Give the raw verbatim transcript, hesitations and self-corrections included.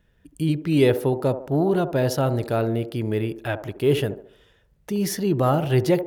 E P F O का पूरा पैसा निकालने की मेरी एप्लिकेशन तीसरी बार रिजेक्ट